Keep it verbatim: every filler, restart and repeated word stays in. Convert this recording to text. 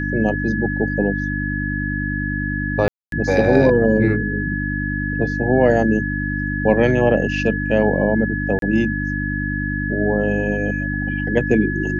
من على الفيسبوك وخلاص. بس هو آه، مم. بس هو يعني وراني ورق الشركة وأوامر التوريد و- والحاجات ال- يعني